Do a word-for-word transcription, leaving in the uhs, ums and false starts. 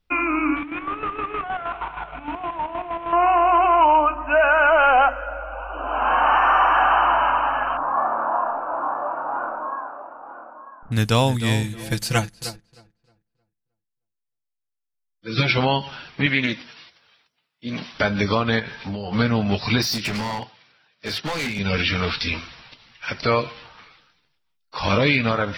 ندای فطرت. لذا شما میبینید این بندگان مؤمن و مخلصی که ما اسمای اینا رو شنفتیم، حتی کارای اینا رو